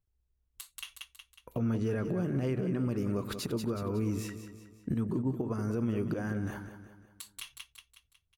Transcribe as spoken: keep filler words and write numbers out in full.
Omugyera gwa Nile ni muraingwa kukira ogwa Oise nigwo gurikubanza omu Uganda.